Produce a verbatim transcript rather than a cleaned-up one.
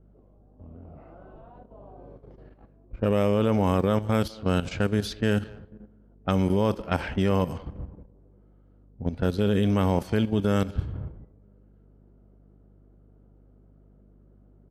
شب اول محرم هست و شبی است که اموات احیا منتظر این محافل بودند